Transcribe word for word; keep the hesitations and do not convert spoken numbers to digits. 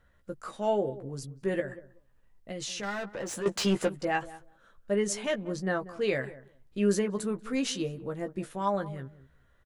The cold was bitter, as sharp as the teeth of death, but his head was now clear. He was able to appreciate what had befallen him.